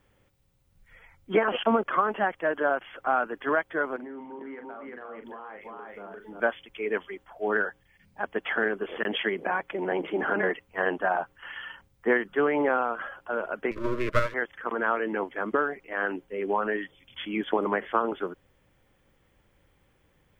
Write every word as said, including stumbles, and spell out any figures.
Yeah, someone contacted us, uh, the director of a new movie about Nellie Bly, who was an investigative reporter at the turn of the century back in nineteen hundred. And uh, they're doing a, a, a big movie about her. It's coming out in November, and they wanted to use one of my songs.